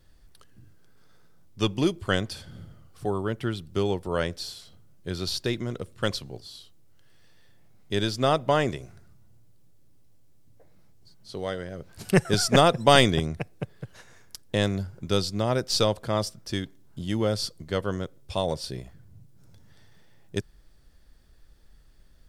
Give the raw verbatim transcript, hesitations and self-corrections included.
The blueprint for a renter's Bill of Rights is a statement of principles. It is not binding. So why we have it? It's not binding and does not itself constitute U S government policy.